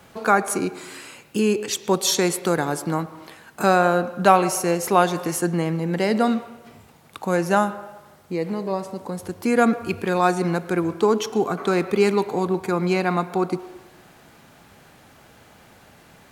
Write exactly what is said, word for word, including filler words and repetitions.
lokaciji i pod šesto razno. Da li se slažete sa dnevnim redom? Tko je za? Jednoglasno konstatiram i prelazim na prvu točku, a to je Prijedlog odluke o mjerama poticanja